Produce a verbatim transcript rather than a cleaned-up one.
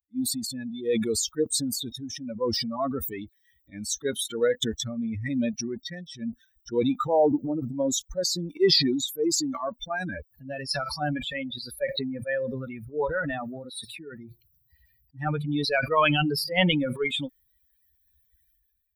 U C San Diego Scripps Institution of Oceanography, and Scripps director Tony Haymet drew attention to what he called one of the most pressing issues facing our planet. And that is how climate change is affecting the availability of water and our water security, and how we can use our growing understanding of regional.